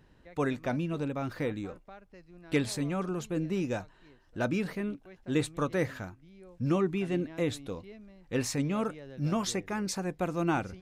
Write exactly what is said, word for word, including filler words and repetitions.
por el camino del Evangelio. Que el Señor los bendiga, la Virgen les proteja. No olviden esto, el Señor no se cansa de perdonar.